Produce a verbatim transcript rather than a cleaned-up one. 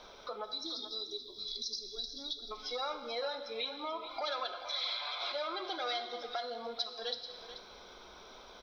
Con noticias de todo tipo. Esos secuestros, corrupción, miedo, incivismo... Bueno, bueno, de momento no voy a anticiparle mucho, pero esto...